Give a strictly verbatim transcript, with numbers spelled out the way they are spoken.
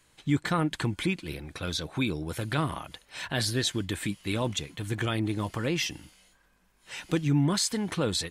You can't completely enclose a wheel with a guard, as this would defeat the object of the grinding operation. But you must enclose it